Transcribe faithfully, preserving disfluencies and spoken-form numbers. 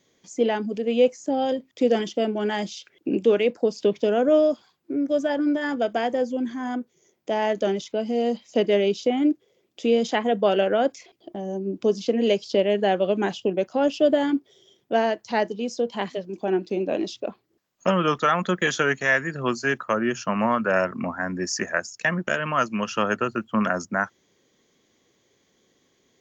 تحصیلم حدود یک سال توی دانشگاه منش دوره پست دکترا رو گذروندم و بعد از اون هم در دانشگاه فدریشن توی شهر بالارات پوزیشن لکچرر در واقع مشغول به کار شدم و تدریس رو تحقیق میکنم توی این دانشگاه. خانم دکتر، همونطور که اشاره کردید حوزه کاری شما در مهندسی هست. کمی برای ما از مشاهداتتون از نقش